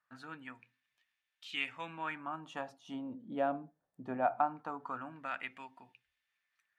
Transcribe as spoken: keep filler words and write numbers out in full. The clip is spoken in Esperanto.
Amazonio, kie homoj manĝas ĝin jam de la antaŭkolomba epoko.